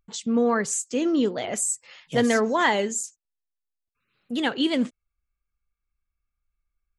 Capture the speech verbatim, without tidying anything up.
more stimulus yes. than there was, you know, even